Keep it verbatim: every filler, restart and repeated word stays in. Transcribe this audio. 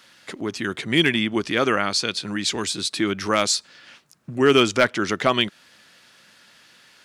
with your community, with the other assets and resources to address where those vectors are coming.